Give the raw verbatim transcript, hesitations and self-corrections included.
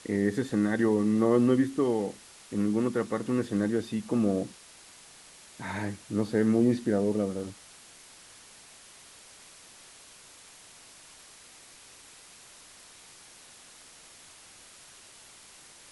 eh, ese escenario. No, no he visto en ninguna otra parte un escenario así como, ay, no sé, muy inspirador, la verdad.